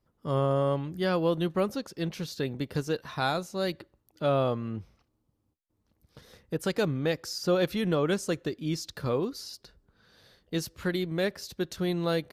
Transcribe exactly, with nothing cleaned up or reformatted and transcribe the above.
Um, yeah, well, New Brunswick's interesting because it has like um it's like a mix. So if you notice, like the East Coast is pretty mixed between like